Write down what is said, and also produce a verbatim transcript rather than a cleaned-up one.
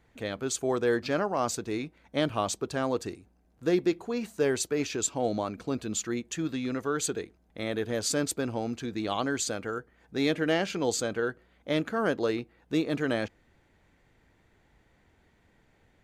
campus for their generosity and hospitality. They bequeathed their spacious home on Clinton Street to the university, and it has since been home to the Honors Center, the International Center, and currently the International